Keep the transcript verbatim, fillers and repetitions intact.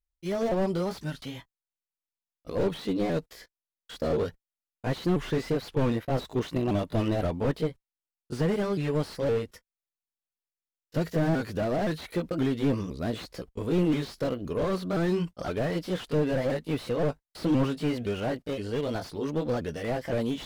Ел я вам до смерти. Вовсе нет. Что вы. Очнувшись и вспомнив о скучной монотонной работе, заверил его Слейд. «Так-так, давайте-ка поглядим. Значит, вы, мистер Гросбайн, полагаете, что, вероятнее всего, сможете избежать призыва на службу благодаря хроническому